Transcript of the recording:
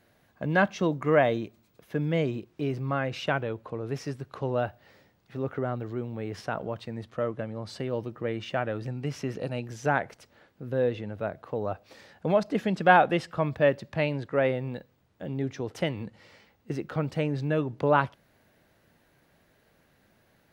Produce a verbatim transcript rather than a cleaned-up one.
A natural grey, for me, is my shadow colour. This is the colour, if you look around the room where you sat watching this programme, you'll see all the grey shadows, and this is an exact version of that colour. And what's different about this compared to Payne's grey and, and neutral tint is it contains no black.